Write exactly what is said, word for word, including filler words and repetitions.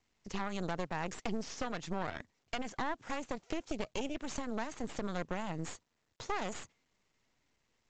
Italian leather bags, and so much more. And it's all priced at fifty to eighty percent less than similar brands. Plus,